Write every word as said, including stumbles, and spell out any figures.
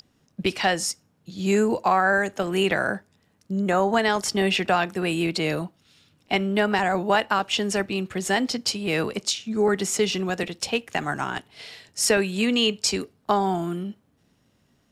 because you are the leader. No one else knows your dog the way you do. And no matter what options are being presented to you, it's your decision whether to take them or not. So you need to own